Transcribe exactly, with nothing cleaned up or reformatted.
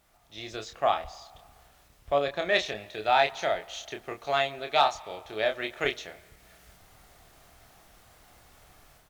Jesus Christ, for the commission to thy church to proclaim the gospel to every creature,